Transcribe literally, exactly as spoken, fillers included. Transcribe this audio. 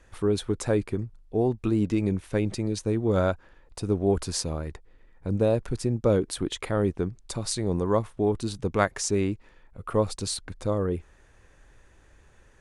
For us were taken, all bleeding and fainting as they were, to the waterside, and there put in boats which carried them, tossing on the rough waters of the Black Sea, across to Scutari.